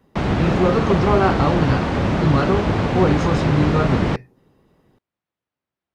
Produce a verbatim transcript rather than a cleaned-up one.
El jugador controla a un humano o elfos individualmente.